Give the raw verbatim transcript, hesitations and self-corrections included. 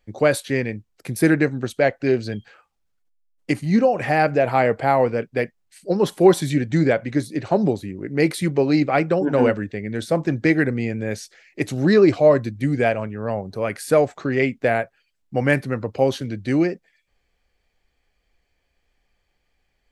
and question and consider different perspectives. And if you don't have that higher power that that almost forces you to do that, because it humbles you, it makes you believe I don't mm-hmm. know everything and there's something bigger to me in this. It's really hard to do that on your own, to like self-create that momentum and propulsion to do it.